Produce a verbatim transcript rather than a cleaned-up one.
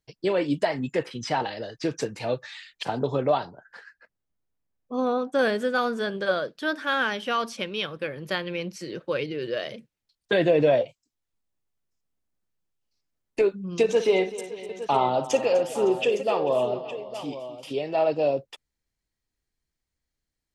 因为一旦一个停下来了，就整条船都会乱了。哦，对，这倒是真的，就是他还需要前面有个人在那边指挥，对不对？对对对，就就这些啊、呃，这个是最让我体体验到那个